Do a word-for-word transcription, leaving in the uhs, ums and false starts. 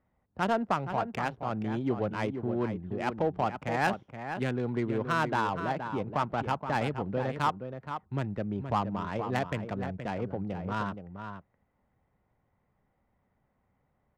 ถ้าท่านฟังพอดแคสต์ตอนนี้อยู่บน iTunes หรือ Apple Podcast อย่าลืมรีวิวห้าดาวและเขียนความประทับใจให้ผมด้วยนะครับมันจะมีความหมายและเป็นกำลังใจให้ผมอย่างมาก